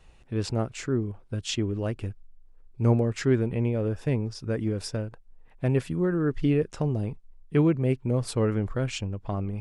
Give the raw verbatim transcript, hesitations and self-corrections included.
It is not true that she would like it. No more true than any other things that you have said. And if you were to repeat it till night, it would make no sort of impression upon me.